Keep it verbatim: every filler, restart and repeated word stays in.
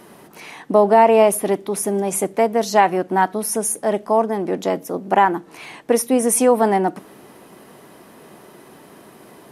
България е сред осемнайсетте държави от НАТО с рекорден бюджет за отбрана. Предстои засилване на